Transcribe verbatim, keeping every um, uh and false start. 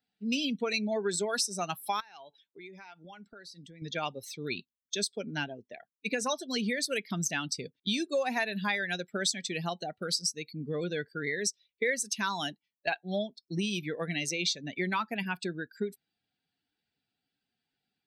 mean putting more resources on a file where you have one person doing the job of three. Just putting that out there. Because ultimately, here's what it comes down to. You go ahead and hire another person or two to help that person so they can grow their careers. Here's a talent that won't leave your organization, that you're not going to have to recruit.